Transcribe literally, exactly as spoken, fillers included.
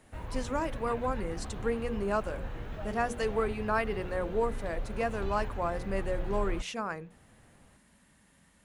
'Tis right where one is to bring in the other, that as they were united in their warfare, together likewise may their glory shine.